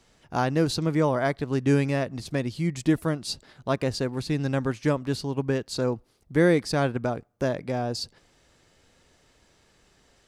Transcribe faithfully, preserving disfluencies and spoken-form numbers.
I know some of y'all are actively doing that, and it's made a huge difference. Like I said, we're seeing the numbers jump just a little bit, so very excited about that, guys.